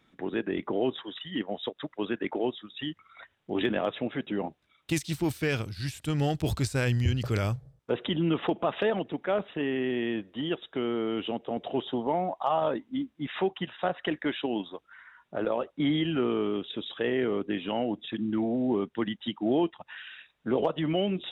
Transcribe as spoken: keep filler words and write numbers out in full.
poser des gros soucis et vont surtout poser des gros soucis aux générations futures. Qu'est-ce qu'il faut faire justement pour que ça aille mieux, Nicolas ? Ce qu'il ne faut pas faire, en tout cas, c'est dire ce que j'entends trop souvent. Ah, il faut qu'il fasse quelque chose. Alors, il, euh, ce serait euh, des gens au-dessus de nous, euh, politiques ou autres. Le roi du monde,